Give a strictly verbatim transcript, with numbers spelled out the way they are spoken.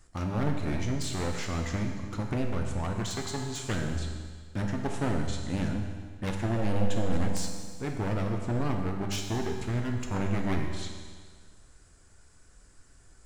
On one occasion, Saref Chantry, accompanied by five or six of his friends, entered the furnace and, after remaining two minutes, they brought out a thermometer which stood at three hundred twenty degrees.